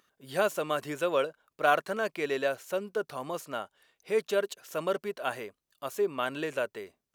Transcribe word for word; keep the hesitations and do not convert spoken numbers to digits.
ह्या समाधीजवळ प्रार्थना केलेल्या संत थॉमसना हे चर्च समर्पित आहे असे मानले जाते.